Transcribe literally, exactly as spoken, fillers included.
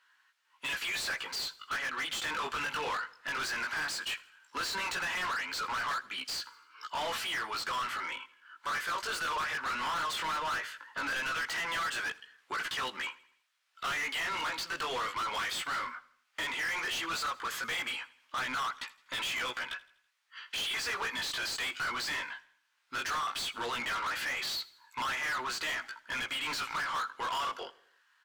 In a few seconds, I had reached and opened the door, and was in the passage, listening to the hammerings of my heartbeats. All fear was gone from me, but I felt as though I had run miles for my life, and that another ten yards of it would have killed me. I again went to the door of my wife's room, and hearing that she was up with the baby, I knocked, and she opened. She is a witness to the state I was in, the drops rolling down my face. My hair was damp, and the beatings of my heart were audible.